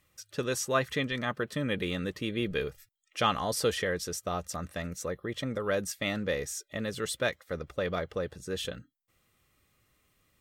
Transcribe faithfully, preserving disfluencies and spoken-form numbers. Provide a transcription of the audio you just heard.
to this life-changing opportunity in the T V booth. John also shares his thoughts on things like reaching the Reds fan base and his respect for the play-by-play position.